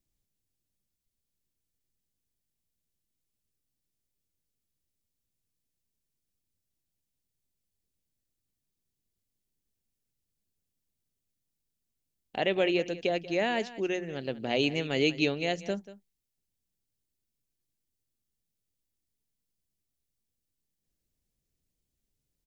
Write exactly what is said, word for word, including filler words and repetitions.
अरे बढ़िया। तो क्या किया आज पूरे दिन? मतलब भाई ने मजे किए होंगे आज तो।